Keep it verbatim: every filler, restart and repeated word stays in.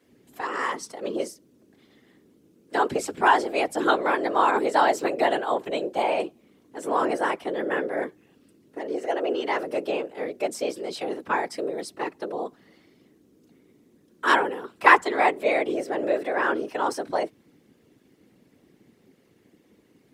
fast. I mean, he's, don't be surprised if he hits a home run tomorrow. He's always been good on opening day, as long as I can remember. But he's going to be neat to have a good game, or a good season this year. The Pirates going to be respectable. I don't know. Captain Redbeard, he's been moved around. He can also play